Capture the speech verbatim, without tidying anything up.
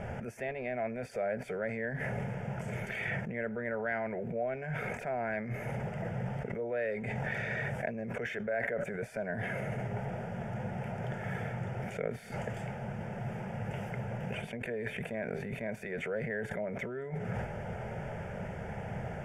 the standing end on this side, so right here. And you're going to bring it around one time through the leg and then push it back up through the center. So it's, just in case you can't you can't see, it's right here. It's going through